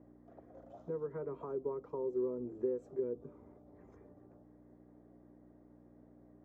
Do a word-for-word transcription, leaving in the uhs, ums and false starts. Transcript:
Never had a high block hose run this good.